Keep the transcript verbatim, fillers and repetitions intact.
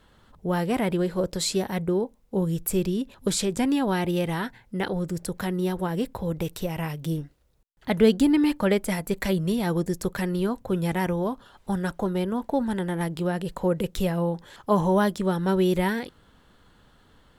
wagerari wa ihoto cia andũ, ũgitĩri, ũcenjania wa rĩera na ũthutũkania wa gĩkonde kĩa rangi. Andũ aingĩ nĩ mekorete hatĩka-inĩ ya gũthutũkanio, kũnyararwo, ona kũmenwo kumana na rangi wa gĩkonde kĩao. Oho wagi wa mawĩra,